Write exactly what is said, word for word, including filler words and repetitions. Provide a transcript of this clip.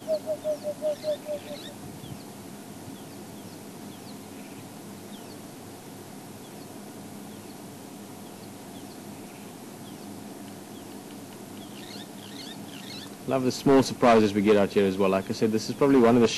Love the small surprises we get out here as well. Like I said, this is probably one of the